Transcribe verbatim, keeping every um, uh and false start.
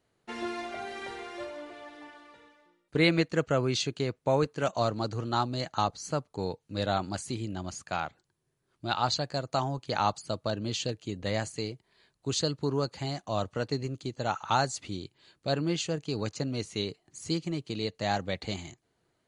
प्रिय मित्र, प्रभु यीशु के पवित्र और मधुर नाम में आप सबको मेरा मसीही नमस्कार। मैं आशा करता हूं कि आप सब परमेश्वर की दया से कुशल पूर्वक हैं और प्रतिदिन की तरह आज भी परमेश्वर के वचन में से सीखने के लिए तैयार बैठे हैं।